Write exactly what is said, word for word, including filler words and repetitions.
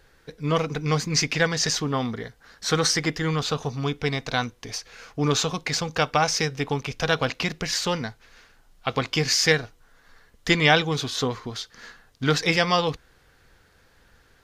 No, no, ni siquiera me sé su nombre. Solo sé que tiene unos ojos muy penetrantes. Unos ojos que son capaces de conquistar a cualquier persona, a cualquier ser. Tiene algo en sus ojos. Los he llamado